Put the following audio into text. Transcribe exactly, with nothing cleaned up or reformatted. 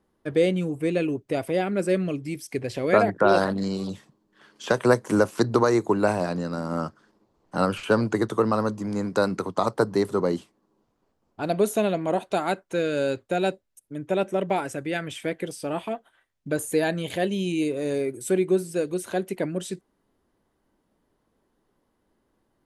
مباني وفلل وبتاع، فهي عامله زي المالديفز كده، شوارع فانت كده. يعني شكلك لفيت دبي كلها يعني. انا انا مش فاهم انت جبت كل المعلومات دي منين. انت انت كنت قعدت قد ايه في دبي؟ انا بص، انا لما رحت قعدت آه، تلت من تلات لاربع اسابيع، مش فاكر الصراحه. بس يعني خالي، آه، سوري، جوز جوز خالتي كان مرشد